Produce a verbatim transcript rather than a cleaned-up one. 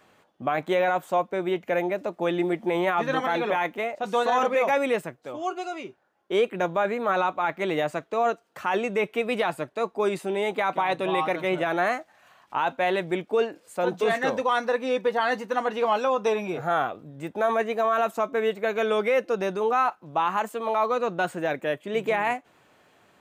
बाकी अगर आप शॉप पे विजिट करेंगे तो कोई लिमिट नहीं है, आप दुकान पे आके सौ रुपए का भी ले सकते हो, सौ रुपए का भी एक डब्बा भी माल आप आके ले जा सकते हो और खाली देख के भी जा सकते हो। कोई इशू नहीं है कि आप आए तो लेकर के ही जाना है, आप पहले बिल्कुल संतुष्ट हो। दुकानदार की यही पहचान है, जितना मर्जी का माल लो वो दे देंगे। हाँ, जितना मर्जी का माल आप शॉप पे विजिट करके लोगे तो दे दूंगा, बाहर से मंगाओगे तो दस हजार का। एक्चुअली क्या है,